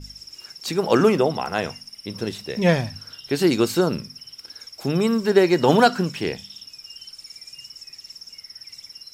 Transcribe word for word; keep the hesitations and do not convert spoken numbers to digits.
지금 언론이 너무 많아요. 인터넷 시대. 예. 그래서 이것은 국민들에게 너무나 큰 피해.